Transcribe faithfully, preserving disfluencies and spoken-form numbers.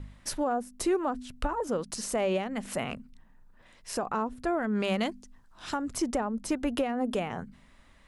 It was too much puzzle to say anything. So after a minute, Humpty Dumpty began again.